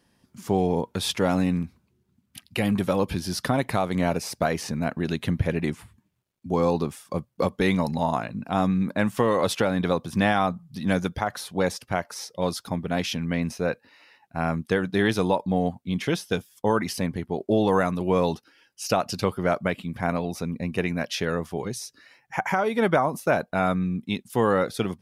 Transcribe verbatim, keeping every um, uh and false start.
for Australian game developers is kind of carving out a space in that really competitive world of, of, of being online. Um, and for Australian developers now, you know, the PAX West, PAX Oz combination means that um, there there is a lot more interest. They've already seen people all around the world start to talk about making panels and, and getting that share of voice. H- how are you going to balance that um, for a sort of